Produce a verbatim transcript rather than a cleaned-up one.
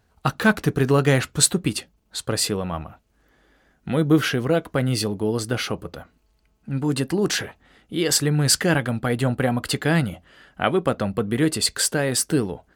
«А как ты предлагаешь поступить?» — спросила мама. Мой бывший враг понизил голос до шепота. «Будет лучше, если мы с Карагом пойдем прямо к Тикаане, а вы потом подберетесь к стае с тылу,